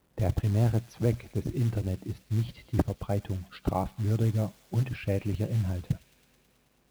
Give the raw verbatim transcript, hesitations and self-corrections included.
Der primäre Zweck des Internet ist nicht die Verbreitung strafwürdiger und schädlicher Inhalte.